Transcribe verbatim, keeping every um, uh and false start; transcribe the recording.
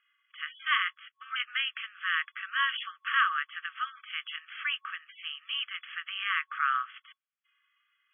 To set, or it may convert commercial power to the voltage and frequency needed for the aircraft.